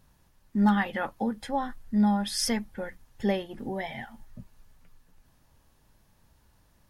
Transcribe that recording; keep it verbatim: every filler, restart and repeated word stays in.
Neither Ottawa nor Sheppard played well.